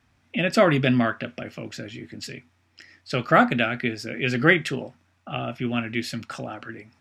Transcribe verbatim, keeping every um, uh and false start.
And it's already been marked up by folks, as you can see. So Crocodoc is a, is a great tool uh, if you want to do some collaborating.